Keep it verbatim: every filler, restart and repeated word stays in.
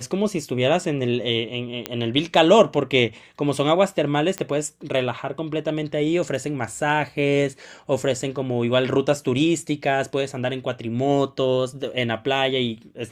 es como si estuvieras en el, eh, en, en el vil calor, porque como son aguas termales te puedes relajar completamente ahí, ofrecen masajes, ofrecen como igual rutas turísticas, puedes andar en cuatrimotos, en la playa y